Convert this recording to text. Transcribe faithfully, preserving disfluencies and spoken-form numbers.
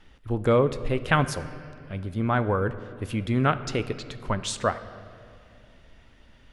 You will go to pay counsel. I give you my word, if you do not take it to quench strife.